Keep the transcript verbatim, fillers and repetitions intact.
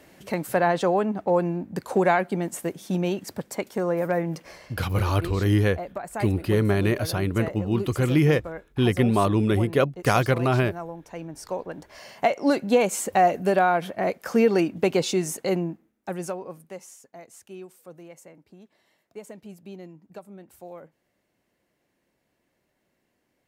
King Farage on on the core arguments that he makes, particularly around. घबराहट हो रही है क्योंकि मैंने असाइनमेंट कबूल तो कर ली है, लेकिन मालूम नहीं कि अब क्या करना है. Look, yes, uh, there are uh, clearly big issues in a result of this uh, scale for the S N P. The S N P's been in government for